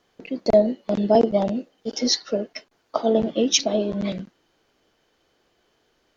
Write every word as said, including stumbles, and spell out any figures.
He greeted them one by one with his crook, calling each by name.